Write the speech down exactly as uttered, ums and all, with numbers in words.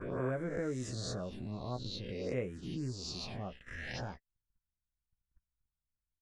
Whoever buries himself in the opposite state, he loses his heart attack.